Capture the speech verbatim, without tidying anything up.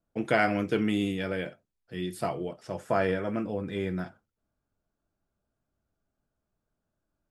ตรงกลางมันจะมีอะไรอะไอเสาอะเสาไฟอะแล้วมันโอนเอ็นอะ